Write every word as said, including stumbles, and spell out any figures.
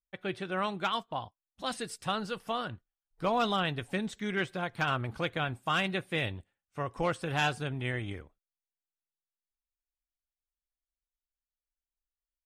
directly to their own golf ball. Plus, it's tons of fun. Go online to fin scooters dot com and click on Find a Fin for a course that has them near you.